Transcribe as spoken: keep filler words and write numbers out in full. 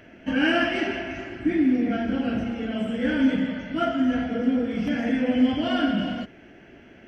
فائد في المبادرة إلى صيامه قبل حلول شهر رمضان.